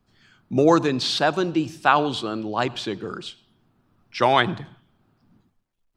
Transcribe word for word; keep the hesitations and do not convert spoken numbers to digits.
More than seventy thousand Leipzigers joined.